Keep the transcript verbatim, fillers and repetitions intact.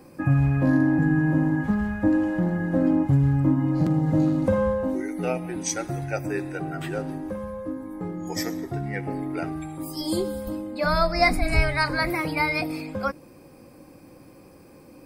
Yo estaba pensando qué hacer estas navidades. ¿Vosotros teníais algún plan? Sí, yo voy a celebrar las navidades con...